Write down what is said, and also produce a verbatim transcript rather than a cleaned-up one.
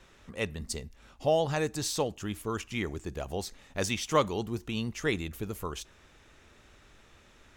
Edmonton. Hall had a desultory first year with the Devils as he struggled with being traded for the first